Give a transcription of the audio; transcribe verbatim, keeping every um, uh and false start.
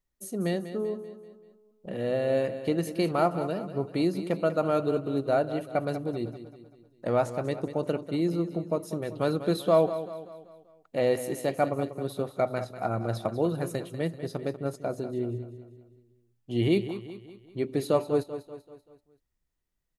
cimento é, que eles queimavam, né, no piso, que é para dar maior durabilidade e ficar mais bonito. É basicamente o contrapiso com pó de cimento. Mas o pessoal, é, esse esse acabamento começou a ficar mais, a- mais famoso recentemente, principalmente nas casas de, de rico. E o pessoal começou